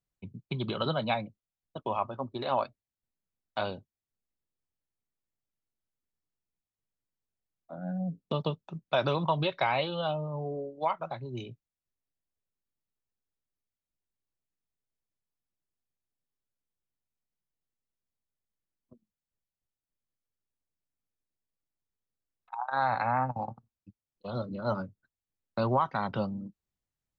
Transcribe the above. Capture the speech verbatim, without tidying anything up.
cái nhịp điệu nó rất là nhanh, rất phù hợp với không khí lễ hội. ờ ờ, tôi, tôi, tôi tại tôi cũng không biết cái uh, Watt đó là cái gì. À à, nhớ rồi nhớ rồi. Cái Watt là thường